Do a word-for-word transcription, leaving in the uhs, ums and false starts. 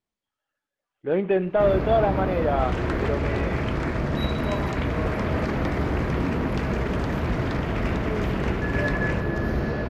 Lo he intentado de todas las maneras, pero me...